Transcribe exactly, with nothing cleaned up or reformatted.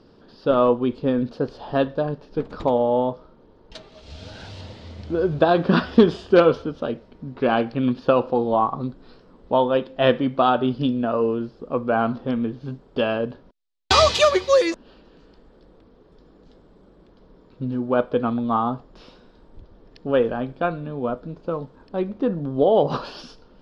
So we can just head back to the call. That guy is still just like dragging himself along while like everybody he knows around him is dead. Don't kill me, please! New weapon unlocked. Wait, I got a new weapon, so I did walls.